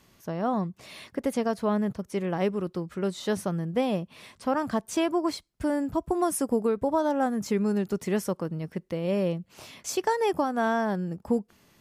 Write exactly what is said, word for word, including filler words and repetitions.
어요. 그때 제가 좋아하는 덕질을 라이브로 또 불러주셨었는데 저랑 같이 해보고 싶은 퍼포먼스 곡을 뽑아달라는 질문을 또 드렸었거든요. 그때 시간에 관한 곡